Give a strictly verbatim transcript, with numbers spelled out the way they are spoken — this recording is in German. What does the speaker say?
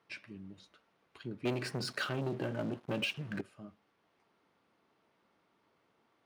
spielen musst. Bring wenigstens keine deiner Mitmenschen in Gefahr.